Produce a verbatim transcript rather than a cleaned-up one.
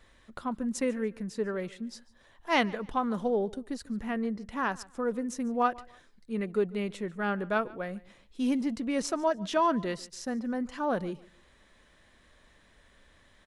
compensatory considerations, and, upon the whole, took his companion to task for evincing what, in a good-natured roundabout way, he hinted to be a somewhat jaundiced sentimentality.